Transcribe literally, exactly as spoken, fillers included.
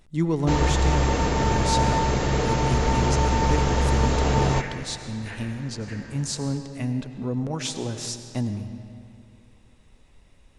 You will understand when I say that it is a bitter thing to practice in the hands of an insolent and remorseless enemy.